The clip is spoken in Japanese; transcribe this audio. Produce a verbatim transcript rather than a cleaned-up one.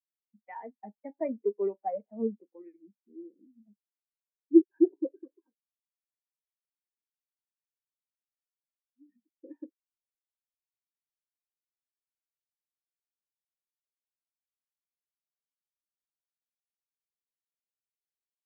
あ、あったかいところから寒いところに行く。